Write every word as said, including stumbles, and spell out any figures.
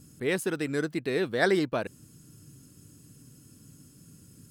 பேசுறதை நிறுத்திட்டு வேலையைப் பாரு!